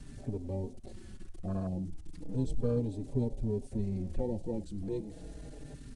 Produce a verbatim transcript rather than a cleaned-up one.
for the boat. Um, this boat is equipped with the Teleflex Big